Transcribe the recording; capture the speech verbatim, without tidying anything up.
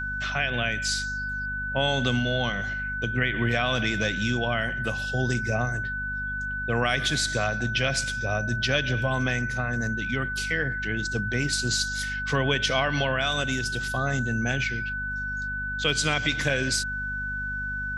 highlights all the more the great reality that you are the holy God, the righteous God, the just God, the judge of all mankind, and that your character is the basis for which our morality is defined and measured. So it's not because